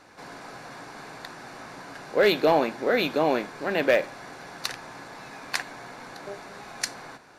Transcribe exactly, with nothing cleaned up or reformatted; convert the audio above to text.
Where are you going? Where are you going? Run it back.